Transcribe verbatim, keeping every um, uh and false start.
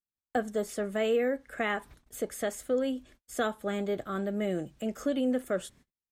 of the Surveyor craft successfully soft-landed on the Moon, including the first